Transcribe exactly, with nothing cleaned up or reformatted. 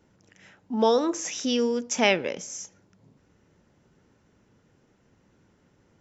Monk's Hill Terrace